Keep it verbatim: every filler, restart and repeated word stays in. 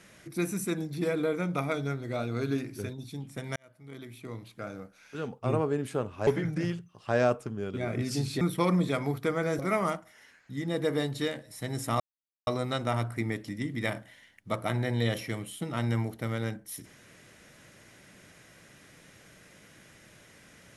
Filtresi senin ciğerlerden daha önemli galiba. Öyle senin için, senin hayatında öyle bir şey olmuş galiba. Hocam Evet. araba benim şu an hobim değil, hayatım yani Ya benim ilginç. için. Bunu sormayacağım muhtemelendir ama yine de bence senin sağlığından daha kıymetli değil. Bir de bak annenle yaşıyormuşsun. Annen muhtemelen